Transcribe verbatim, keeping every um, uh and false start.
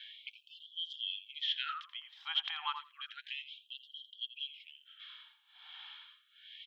সৃষ্টির মাঝে পড়ে থাকে।